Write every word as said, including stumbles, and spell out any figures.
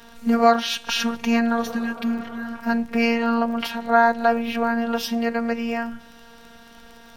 Llavors sortien els de la torre, en Pere, la Montserrat, l'avi Joan i la senyora Maria.